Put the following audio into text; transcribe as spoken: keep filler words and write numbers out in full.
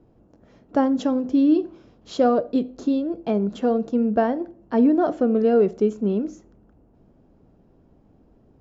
Tan Chong Tee Seow Yit Kin and Cheo Kim Ban are you not familiar with these names